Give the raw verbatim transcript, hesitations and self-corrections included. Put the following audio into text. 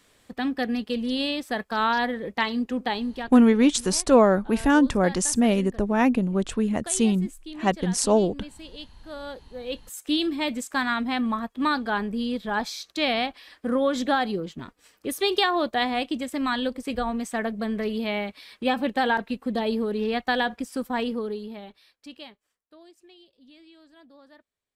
When we reached the store, we found to our dismay that the wagon which we had seen had been sold. एक scheme है जिसका नाम है महात्मा गांधी राष्ट्रीय रोजगार योजना। इसमें क्या होता है कि जैसे मान लो किसी गांव में सड़क बन रही है या फिर तालाब की खुदाई हो रही है या तालाब की सफाई हो रही है, ठीक है, तो इसमें ये योजना दो हज़ार